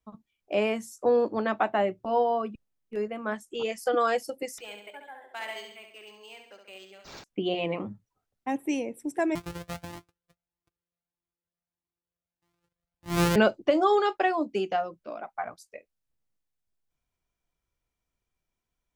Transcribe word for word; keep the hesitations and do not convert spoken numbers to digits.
es un, una pata de pollo y demás, y eso no es suficiente para el requerimiento que ellos tienen. Así es, justamente. Bueno, tengo una preguntita, doctora, para usted.